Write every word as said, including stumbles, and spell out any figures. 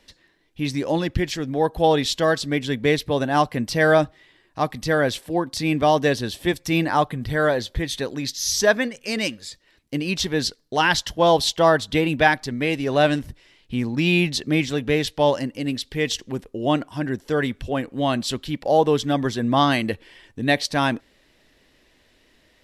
He's the only pitcher with more quality starts in Major League Baseball than Alcantara. Alcantara has fourteen, Valdez has fifteen. Alcantara has pitched at least seven innings in each of his last twelve starts dating back to May the eleventh. He leads Major League Baseball in innings pitched with one hundred thirty point one. So keep all those numbers in mind the next time